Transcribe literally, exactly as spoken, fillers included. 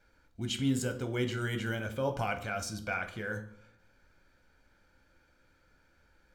which means that the Wager Rager N F L podcast is back here.